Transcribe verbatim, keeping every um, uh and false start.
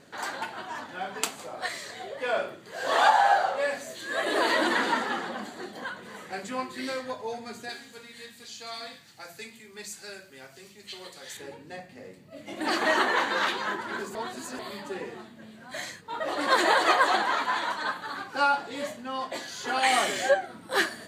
Now this side. Go. Yes. And do you want to know what almost everybody did for shy? I think you misheard me. I think you thought I said necky. Because what is it you did? That is not shy.